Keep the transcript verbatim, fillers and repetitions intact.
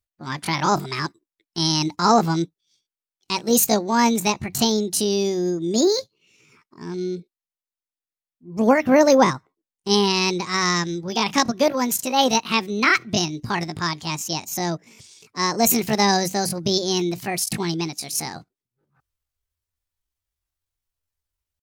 well, I tried all of them out, and all of them, at least the ones that pertain to me, um, work really well. And um, we got a couple good ones today that have not been part of the podcast yet. So uh, listen for those. Those will be in the first twenty minutes or so.